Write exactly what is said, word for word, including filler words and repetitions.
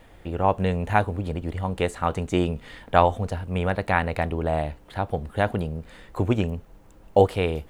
อีกรอบหนึ่งถ้าคุณผู้หญิงได้อยู่ที่ห้องเกสต์เฮาส์จริงๆเราคงจะมีมาตรการในการดูแลถ้าผมถ้าคุณหญิงคุณผู้หญิงโอเค